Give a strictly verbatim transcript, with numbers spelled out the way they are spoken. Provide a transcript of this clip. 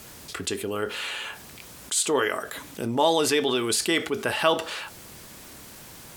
particular story arc. And Maul is able to escape with the help